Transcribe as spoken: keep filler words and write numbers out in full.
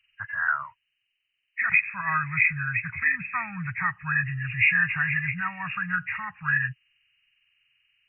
Cacao. Just for our listeners, the Clean Phone, the top brand in Yuppie sanitizer, is now offering their top-rated